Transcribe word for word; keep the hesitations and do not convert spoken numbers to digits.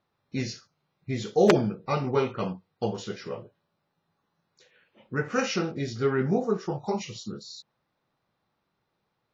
is his own unwelcome homosexuality. Repression is the removal from consciousness